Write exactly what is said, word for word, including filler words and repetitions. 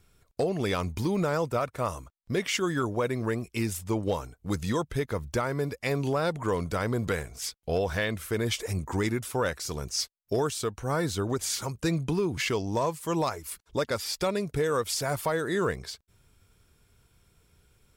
Only on Blue Nile dot com. Make sure your wedding ring is the one with your pick of diamond and lab-grown diamond bands, all hand-finished and graded for excellence. Or surprise her with something blue she'll love for life, like a stunning pair of sapphire earrings.